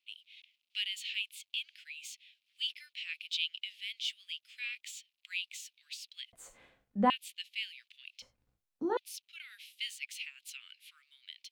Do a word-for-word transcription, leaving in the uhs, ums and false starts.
But as heights increase, weaker packaging eventually cracks, breaks, or splits. That's the failure point. Let's put our physics hats on for a moment.